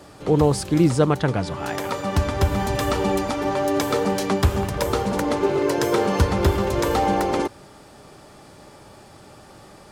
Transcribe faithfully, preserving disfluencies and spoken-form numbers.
unaosikiliza matangazo haya.